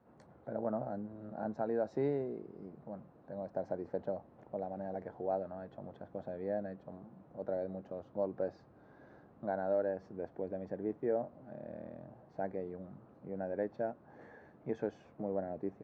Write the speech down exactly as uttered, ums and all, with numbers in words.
Pero bueno, han, han salido así y bueno, tengo que estar satisfecho con la manera en la que he jugado, ¿no? He hecho muchas cosas bien, he hecho otra vez muchos golpes ganadores después de mi servicio, eh, saque y, un, y una derecha, y eso es muy buena noticia.